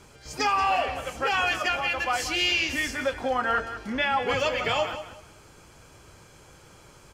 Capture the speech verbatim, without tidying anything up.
No! No, it's got me in the cheese! He's in the corner. Now, wait, let me go.